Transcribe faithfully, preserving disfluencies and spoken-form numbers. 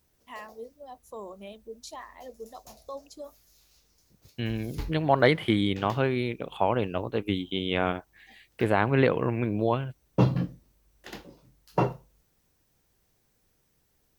Hàng ví dụ là phở này, bún chả hay là bún đậu mắm tôm chưa? Ừ, nhưng món đấy thì nó hơi khó để nấu tại vì à, cái giá nguyên liệu mình mua ấy,